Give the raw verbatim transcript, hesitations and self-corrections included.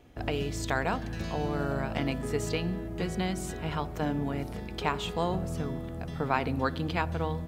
A startup or an existing business, I help them with cash flow, so providing working capital.